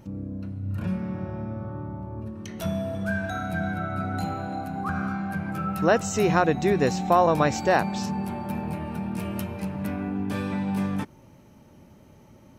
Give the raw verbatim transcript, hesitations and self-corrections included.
Let's see how to do this. Follow my steps.